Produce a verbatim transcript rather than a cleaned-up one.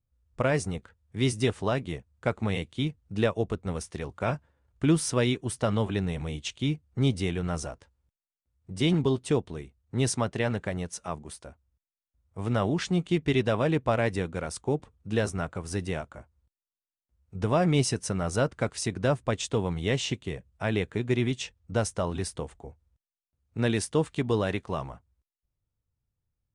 Праздник, везде флаги, как маяки для опытного стрелка, плюс свои установленные маячки неделю назад. День был теплый, несмотря на конец августа. В наушники передавали по радио гороскоп для знаков зодиака. Два месяца назад, как всегда, в почтовом ящике Олег Игоревич достал листовку. На листовке была реклама.